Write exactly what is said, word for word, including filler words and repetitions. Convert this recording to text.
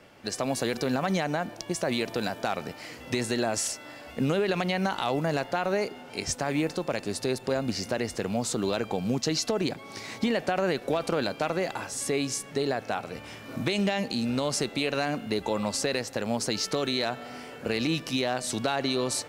Estamos abiertos en la mañana, está abierto en la tarde. Desde las nueve de la mañana a una de la tarde está abierto para que ustedes puedan visitar este hermoso lugar con mucha historia. Y en la tarde de cuatro de la tarde a seis de la tarde. Vengan y no se pierdan de conocer esta hermosa historia, reliquias, sudarios